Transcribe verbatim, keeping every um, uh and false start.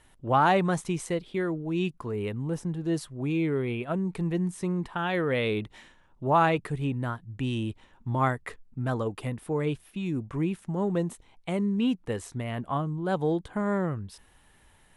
Why must he sit here weekly and listen to this weary, unconvincing tirade? Why could he not be Mark Mellowkent for a few brief moments and meet this man on level terms?